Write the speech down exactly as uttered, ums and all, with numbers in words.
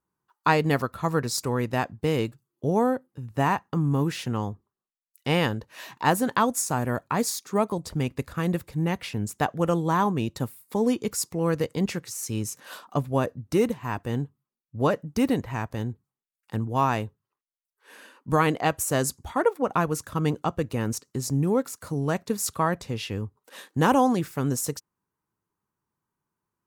I had never covered a story that big or that emotional. And as an outsider, I struggled to make the kind of connections that would allow me to fully explore the intricacies of what did happen, what didn't happen, and why. Brian Epps says, part of what I was coming up against is Newark's collective scar tissue, not only from the